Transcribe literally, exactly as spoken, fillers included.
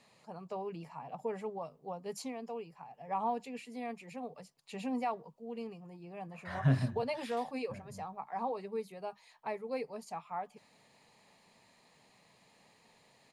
可能都离开了，或者是我我的亲人都离开了，然后这个世界上只剩我只剩下我孤零零的一个人的时候，我那个时候会有什么想法？然后我就会觉得，哎，如果有个小孩挺。